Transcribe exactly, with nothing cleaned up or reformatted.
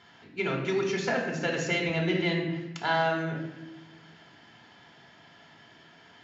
You know, do it yourself instead of saving a million um,